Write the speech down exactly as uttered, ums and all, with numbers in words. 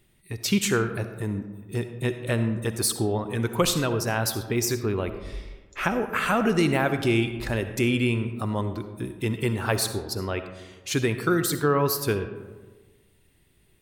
a teacher at, in, in, in, at the school, and the question that was asked was basically like, how how do they navigate kind of dating among the, in, in high schools? And like, should they encourage the girls to